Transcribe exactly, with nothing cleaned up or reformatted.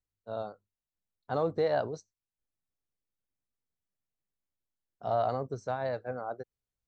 آه انا قلت ايه، بص. آه انا قلت الصراحه هي فعلا عدت.